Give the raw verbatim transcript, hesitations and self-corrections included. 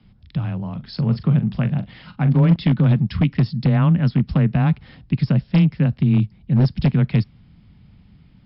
dialogue. So let's go ahead and play that. I'm going to go ahead and tweak this down as we play back, because I think that the, in this particular case,